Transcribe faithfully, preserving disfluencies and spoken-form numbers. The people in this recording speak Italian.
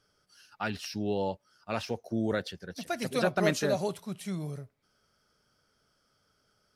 ha il suo, ha la sua cura, eccetera, eccetera. Infatti è un approccio da haute couture.